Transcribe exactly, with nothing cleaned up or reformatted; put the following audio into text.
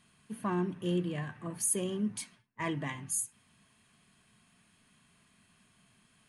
farm area of Saint Albans.